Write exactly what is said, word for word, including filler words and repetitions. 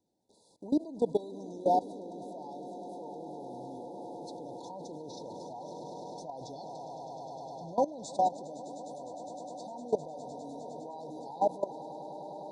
We've been debating the F thirty-five for over a year. It's been a controversial project. No one's talked about it. Tell me about it, why the Alva